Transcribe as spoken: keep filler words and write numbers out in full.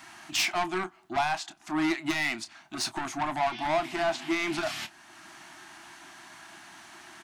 each of their last three games. This is, of course, one of our broadcast games. Uh,